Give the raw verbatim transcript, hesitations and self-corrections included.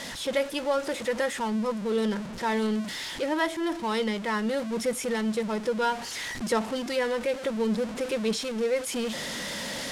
সেটা কি বলতো, সেটা তো আর সম্ভব হলো না, কারণ এভাবে আসলে হয় না। এটা আমিও বুঝেছিলাম যে হয়তো বা যখন তুই আমাকে একটা বন্ধুর থেকে বেশি ভেবেছিস